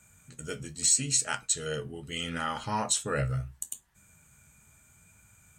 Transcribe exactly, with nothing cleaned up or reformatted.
that the deceased actor will be in our hearts forever.